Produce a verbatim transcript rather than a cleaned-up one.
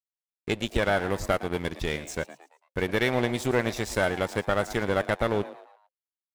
e dichiarare lo stato d'emergenza. Prenderemo le misure necessarie, la separazione della Catalogna